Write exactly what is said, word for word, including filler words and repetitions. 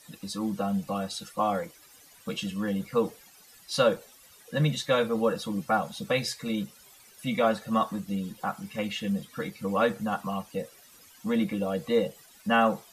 is all done via Safari, which is really cool. So let me just go over what it's all about. So basically, if you guys come up with the application, it's pretty cool. Open App Market, really good idea. Now,